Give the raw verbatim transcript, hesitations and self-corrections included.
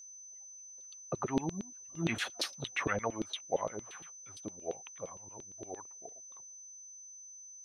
A groom lifts the train of his wife as they walk down a boardwalk.